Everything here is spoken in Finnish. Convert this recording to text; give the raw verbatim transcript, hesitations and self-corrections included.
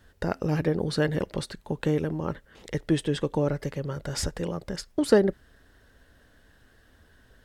lähden usein helposti kokeilemaan, että pystyisikö koira tekemään tässä tilanteessa. Usein